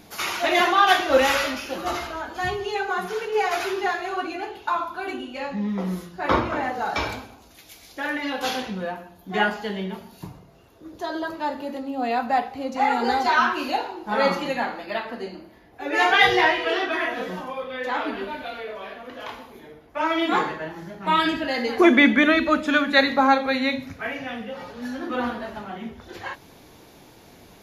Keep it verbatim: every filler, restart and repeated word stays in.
अरे हमारा भी हो रहा है नहीं ये मासी मेरी ऐसी जाने हो रही है ना आकड़ गई है खड़ी नहीं होया जा रहा चलने का पता नहीं होया गैस चले ना चलन करके तो नहीं होया बैठे जे है ना चाय पी ले फ्रिज की कर लेंगे रख दे अभी हमारी लारी पहले बैठ चाय पी ले पानी पानी पिला ले कोई बीबी नु ही पूछ लो बेचारी बाहर पई है पानी समझो बरामदा तुम्हारी